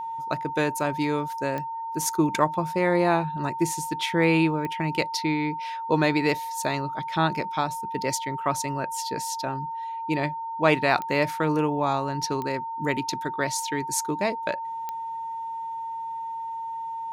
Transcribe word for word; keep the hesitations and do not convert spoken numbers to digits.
like a bird's eye view of the the school drop-off area, and like, this is the tree where we're trying to get to. Or maybe they're saying, look, I can't get past the pedestrian crossing, let's just um you know wait it out there for a little while until they're ready to progress through the school gate. But